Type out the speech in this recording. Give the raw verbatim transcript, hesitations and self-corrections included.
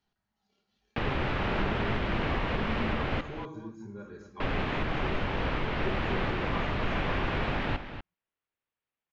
Vorsitzender des Ausschusses für kulturelle Angelegenheiten.